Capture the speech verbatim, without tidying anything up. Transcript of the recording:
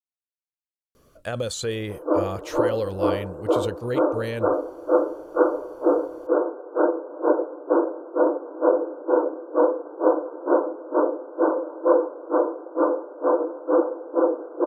M S A uh, trailer line, which is a great brand.